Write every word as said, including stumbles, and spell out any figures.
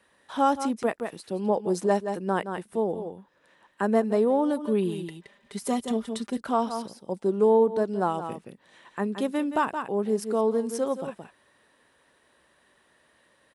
hearty breakfast on what was left the night before, and then they all agreed to set off to the castle of the Lord Dunlavin and give him back all his gold and silver.